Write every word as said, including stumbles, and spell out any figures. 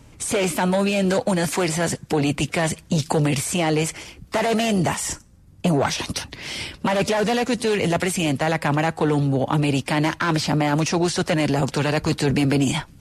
se están moviendo unas fuerzas políticas y comerciales tremendas en Washington. María Claudia Lacouture es la presidenta de la Cámara Colombo-Americana AMCHA. Me da mucho gusto tenerla, doctora Lacouture. Bienvenida.